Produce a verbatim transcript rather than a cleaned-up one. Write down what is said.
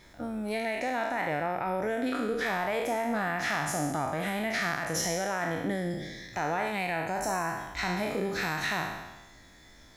ยังไงก็แล้วแต่เดี๋ยวเราเอาเรื่องที่คุณลูกค้าได้แจ้งมาค่ะส่งต่อไปให้นะคะอาจจะใช้เวลานิดนึงแต่ว่ายังไงเราก็จะทำให้คุณลูกค้าค่ะ